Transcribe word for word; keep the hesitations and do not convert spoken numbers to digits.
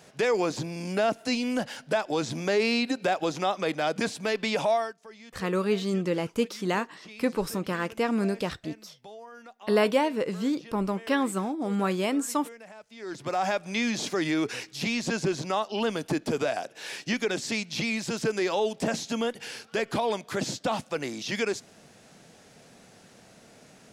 There was nothing that was made that was not made. Now, this may be hard for you. À l'origine de la tequila que pour son caractère monocarpique. L'agave vit pendant quinze ans en moyenne sans But I have news for you. Jesus is not limited to that. You're going to see Jesus in the Old Testament. They call him Christophanies. You're going to